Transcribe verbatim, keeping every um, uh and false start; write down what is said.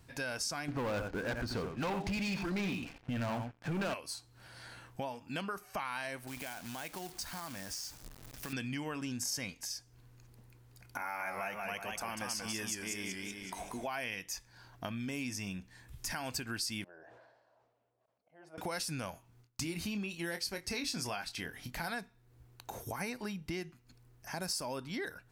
uh, Seinfeld episode. No T D for me, you know. Who knows? Well, number five, we got Michael Thomas from the New Orleans Saints. I like, I like Michael, Michael Thomas. Thomas. He is, he is a quiet, amazing, talented receiver. Here's the question, though. Did he meet your expectations last year? He kind of quietly did, had a solid year.